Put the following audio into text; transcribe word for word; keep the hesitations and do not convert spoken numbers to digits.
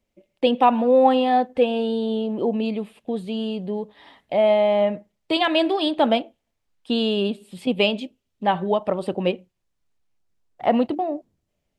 Tem pamonha, tem o milho cozido, é, tem amendoim também, que se vende na rua para você comer. É muito bom.